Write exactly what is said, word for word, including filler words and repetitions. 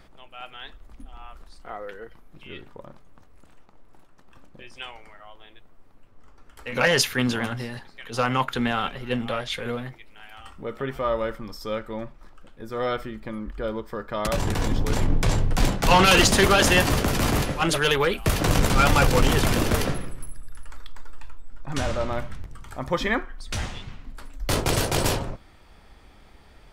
Not bad, mate. Uh, just, oh, there you go. It's yeah. really quiet. There's no one where I landed. The guy has friends around here, because I knocked him out. He didn't die straight away. We're pretty far away from the circle. Is it alright if you can go look for a car after you finish looting? Oh no, there's two guys there. One's really weak. Well, my body is really weak. I'm out of ammo. I'm pushing him.